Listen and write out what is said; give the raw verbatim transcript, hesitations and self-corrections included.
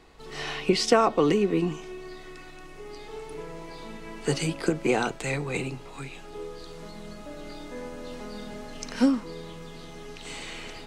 You start believing that he could be out there waiting for you. Who?